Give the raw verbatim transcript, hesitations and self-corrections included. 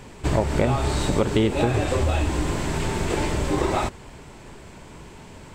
Oke, seperti itu.